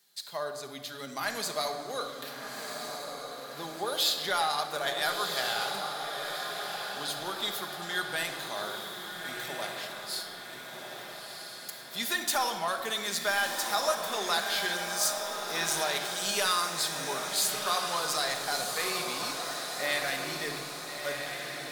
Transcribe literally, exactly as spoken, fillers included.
these cards that we drew, and mine was about work. The worst job that I ever had was working for Premier Bank Card in collections. If you think telemarketing is bad, telecollections is like eons worse. The problem was I had a baby and I needed a